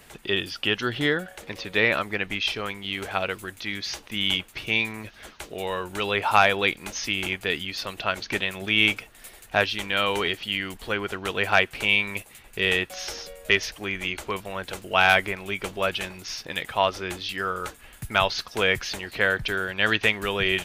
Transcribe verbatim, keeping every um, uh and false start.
It is Gidra here, and today I'm going to be showing you how to reduce the ping or really high latency that you sometimes get in League. As you know, if you play with a really high ping, it's basically the equivalent of lag in League of Legends, and it causes your mouse clicks and your character and everything really